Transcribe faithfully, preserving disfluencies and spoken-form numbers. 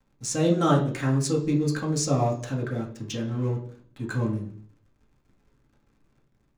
The same night, the Council of People's Commissar telegraphed to General Dukhonin.